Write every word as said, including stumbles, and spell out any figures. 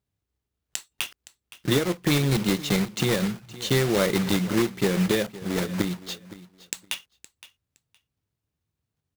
Lyero piny I odiechieng tieng tye wa I digri piero adek wi abic.